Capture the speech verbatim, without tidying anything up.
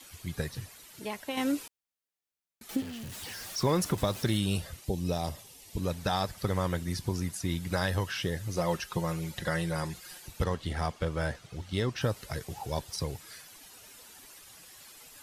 Vítajte. Ďakujem. Slovensko patrí podľa, podľa dát, ktoré máme k dispozícii, k najhoršie zaočkovaným krajinám proti há pé vé u dievčat aj u chlapcov.